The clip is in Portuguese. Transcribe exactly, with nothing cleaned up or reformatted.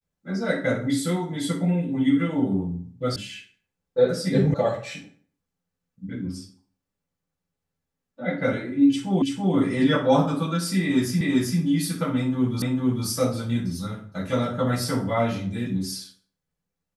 Mas é, cara, isso, isso é como um livro bastante. É, Assim, Descartes. beleza. É, cara, e tipo, tipo, ele aborda todo esse, esse, esse início também do, do, do- dos Estados Unidos, né? Aquela época mais selvagem deles.